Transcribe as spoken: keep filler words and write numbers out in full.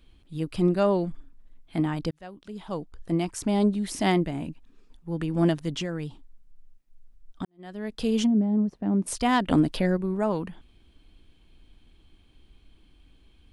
You can go, and I devoutly hope the next man you sandbag will be one of the jury." On another occasion, a man was found stabbed on the Caribou Road.